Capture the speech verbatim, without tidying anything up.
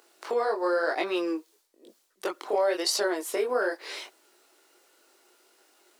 poor were, I mean, the poor, the servants, they were